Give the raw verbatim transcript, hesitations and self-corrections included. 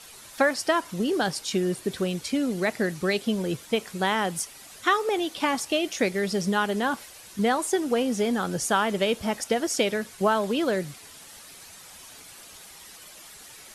First up, we must choose between two record-breakingly thick lads. How many Cascade triggers is not enough? Nelson weighs in on the side of Apex Devastator, while Wheeler